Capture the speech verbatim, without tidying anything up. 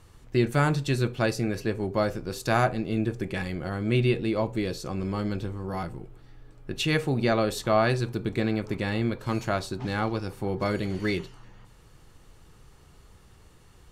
The advantages of placing this level both at the start and end of the game are immediately obvious on the moment of arrival. The cheerful yellow skies of the beginning of the game are contrasted now with a foreboding red.